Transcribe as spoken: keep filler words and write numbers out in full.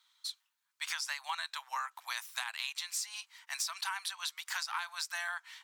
because they wanted to work with that agency, and sometimes it was because I was there,